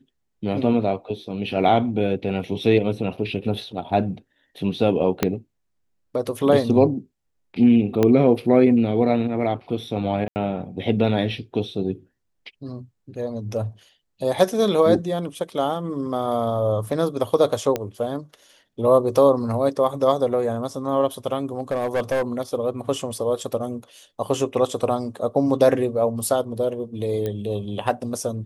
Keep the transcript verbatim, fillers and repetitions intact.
معتمد على القصة، مش ألعاب تنافسية مثلا أخش أتنافس مع حد في مسابقة أو كده. بقت اوفلاين بس يعني. برضه امم كلها أوفلاين، عبارة عن إن أنا بلعب قصة معينة، بحب أنا أعيش القصة دي. مم. جامد ده. هي حتة الهوايات دي يعني بشكل عام، آه، في ناس بتاخدها كشغل، فاهم؟ اللي هو بيطور من هوايته واحدة واحدة، اللي هو يعني مثلا أنا بلعب شطرنج، ممكن أفضل أطور من نفسي لغاية ما أخش مسابقات شطرنج، أخش بطولات شطرنج، أكون مدرب أو مساعد مدرب ل... ل... لحد مثلا